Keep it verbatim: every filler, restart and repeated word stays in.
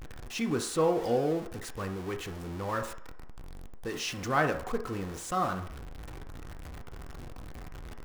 She was so old, explained the Witch of the North, that she dried up quickly in the sun.